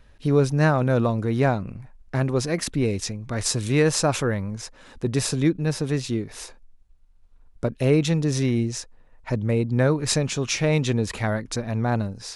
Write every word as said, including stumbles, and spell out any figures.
He was now no longer young, and was expiating by severe sufferings the dissoluteness of his youth. But age and disease had made no essential change in his character and manners.